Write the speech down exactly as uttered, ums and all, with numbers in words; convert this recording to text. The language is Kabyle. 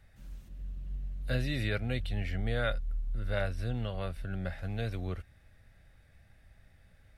Ad idiren akken jmiɛ beɛden ɣef lmeḥna d wurfan.